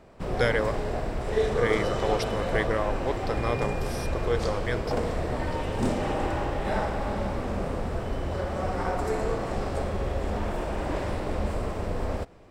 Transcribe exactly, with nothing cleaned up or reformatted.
ударило из-за того, что он проиграл. Вот торнадо в какой-то момент